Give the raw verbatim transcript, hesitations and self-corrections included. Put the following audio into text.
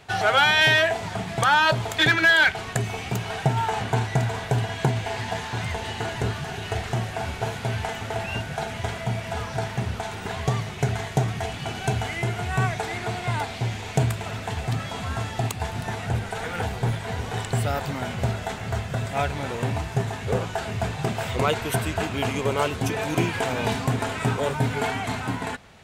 Sampai empat ini menit. सात minute आठ minute हो हमारी कुश्ती की वीडियो बना ली पूरी और